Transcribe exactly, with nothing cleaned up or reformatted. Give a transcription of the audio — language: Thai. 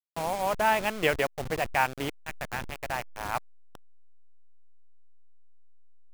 อ๋อได้งั้นเดี๋ยวเดี๋ยวผมไปจัดการรีบให้นะให้ก็ได้ครับ